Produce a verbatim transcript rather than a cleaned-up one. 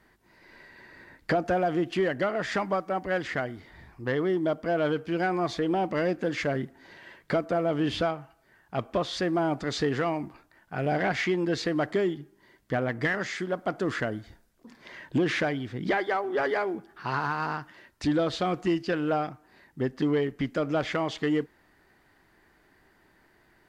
Quand elle a vécu à Gorge-Chambertin après le chai. Ben oui, mais après, elle n'avait plus rien dans ses mains pour arrêter le chai. Quand elle a vu ça, elle pose ses mains entre ses jambes, elle arrache une de ses maqueuilles, puis elle la gorge sur la pâte au chai. Le chai, il fait ya-yaou, ya-yaou. Ah, tu l'as senti, tu l'as. Mais tu vois, puis tu as de la chance qu'il y ait